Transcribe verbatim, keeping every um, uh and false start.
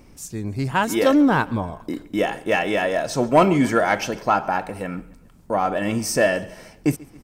He has yeah. done that, Mark. Yeah, yeah, yeah, yeah. So one user actually clapped back at him, Rob, and he said, it's